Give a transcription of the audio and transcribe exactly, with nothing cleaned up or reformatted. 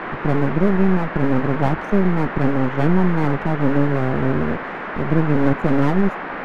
prema drugima, prema drugačijima, prema ženama, ali kažem i drugim nacionalnostima.